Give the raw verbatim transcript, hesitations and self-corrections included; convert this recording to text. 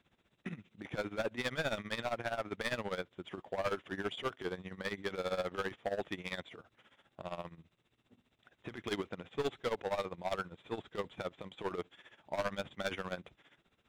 because that D M M may not have the bandwidth that's required for your circuit, and you may get a very faulty answer. Um, typically with an oscilloscope, a lot of the modern oscilloscopes have some sort of R M S measurement